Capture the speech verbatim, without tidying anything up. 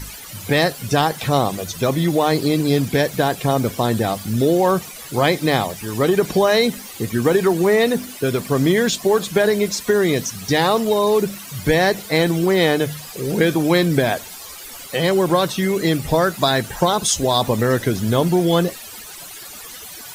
bet dot com. That's W Y N N bet dot com to find out more right now. If you're ready to play, if you're ready to win, they're the premier sports betting experience. Download, bet, and win with WynnBET. And we're brought to you in part by PropSwap, America's number one